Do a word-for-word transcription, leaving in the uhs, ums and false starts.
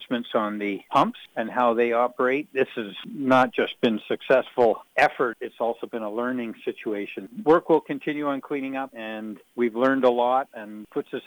on the pumps and how they operate. This has not just been successful effort, it's also been a learning situation. Work will continue on cleaning up, and we've learned a lot and puts us